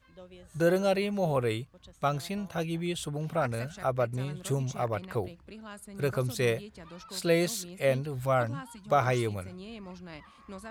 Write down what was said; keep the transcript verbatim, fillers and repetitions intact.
दोरोङारि महरै बांसिन थागिबि सुबुंफ्रानो आबादनि झुम आबादखौ रोखोमसे स्लैश एन्ड बार्न बाहायोमोन।